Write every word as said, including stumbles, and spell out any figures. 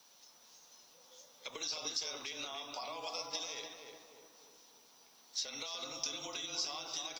எப்படி சாதிச்சார் அப்படின்னா, பரமபதத்திலே சென்றாலும் திருமுடியில் சாத்தின